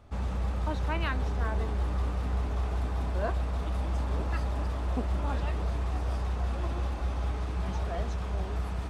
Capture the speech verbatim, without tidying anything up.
Oh, ich kann ja nicht haben. Hä?